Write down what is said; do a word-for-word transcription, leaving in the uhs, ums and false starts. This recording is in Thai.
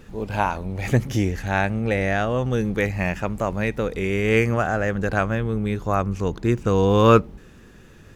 กูถามมึงไปตั้งกี่ครั้งแล้วว่ามึงไปหาคำตอบให้ตัวเองว่าอะไรมันจะทำให้มึงมีความสุขที่สุด